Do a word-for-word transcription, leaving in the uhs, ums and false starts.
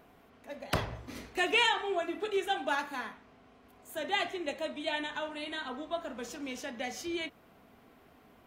ka gaya mun wani kuɗi zan baka. Sadakin da ka biya na aure na Abubakar Bashir mai shadda shi ya